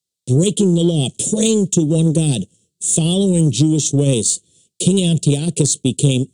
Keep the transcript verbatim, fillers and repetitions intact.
breaking the law, praying to one God, following Jewish ways. King Antiochus became